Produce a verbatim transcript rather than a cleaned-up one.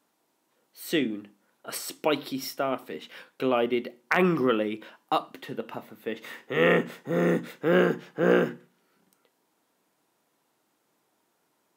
Soon, a spiky starfish glided angrily up to the pufferfish.